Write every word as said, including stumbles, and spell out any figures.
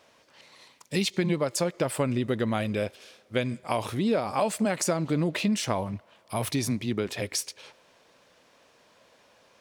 Ich bin überzeugt davon, liebe Gemeinde, wenn auch wir aufmerksam genug hinschauen auf diesen Bibeltext,